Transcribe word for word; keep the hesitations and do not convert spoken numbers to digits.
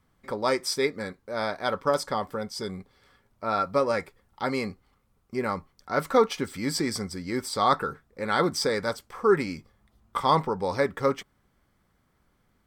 a light statement uh, at a press conference. And, uh, but like, I mean, you know, I've coached a few seasons of youth soccer, and I would say that's pretty comparable head coaching.